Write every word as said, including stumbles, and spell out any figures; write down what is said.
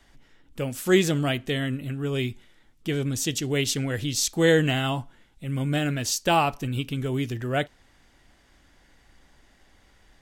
Don't freeze him right there and, and really give him a situation where he's square now and momentum has stopped and he can go either direction.